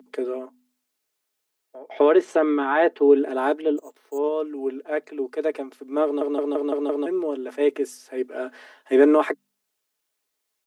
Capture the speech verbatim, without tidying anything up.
كده. حوار السماعات والألعاب للأطفال والأكل وكده كان في دماغنا مهم ولا فاكس هيبقى هيبقى إن هو حاجة